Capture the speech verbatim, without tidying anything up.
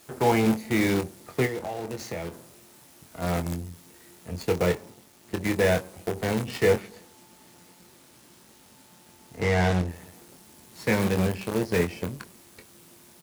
we're going to clear all of this out. Um, and so by to do that, hold down Shift and sound initialization.